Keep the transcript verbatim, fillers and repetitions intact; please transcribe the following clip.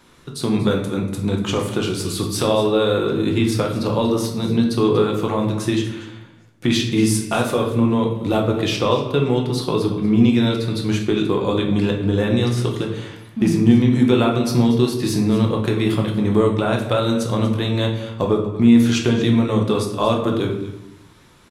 Zum, wenn, wenn du nicht geschafft hast, also soziale Hilfswerk und so, alles nicht, nicht so äh, vorhanden war, bist du ins einfach nur noch Leben gestalten Modus gekommen. Also meine Generation zum Beispiel, alle Millennials, so ein bisschen, die sind nicht mehr im Überlebensmodus, die sind nur noch, okay, wie kann ich meine Work-Life-Balance anbringen, aber wir verstehen immer noch, dass die Arbeit